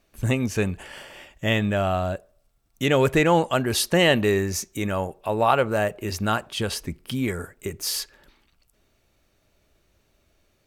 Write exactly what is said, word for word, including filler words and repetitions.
things. And, and uh, you know, what they don't understand is, you know, a lot of that is not just the gear. It's